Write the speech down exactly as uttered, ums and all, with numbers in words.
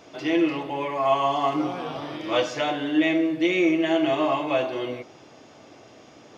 القرآن وسلم ديننا ودنيانا